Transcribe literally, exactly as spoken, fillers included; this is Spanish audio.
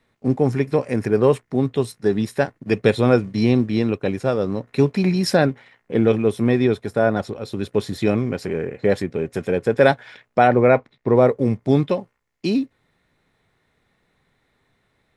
un conflicto entre dos puntos de vista de personas bien, bien localizadas, ¿no? Que utilizan eh, los, los medios que estaban a su, a su disposición, ese ejército, etcétera, etcétera, para lograr probar un punto y